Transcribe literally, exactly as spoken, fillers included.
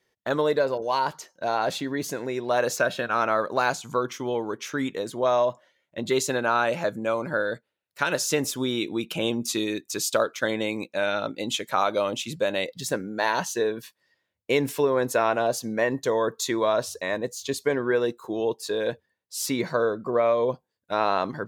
Emily does a lot. Uh, she recently led a session on our last virtual retreat as well. And Jason and I have known her kind of since we we came to to start training um, in Chicago. And she's been a just a massive influence on us, mentor to us. And it's just been really cool to see her grow, um, her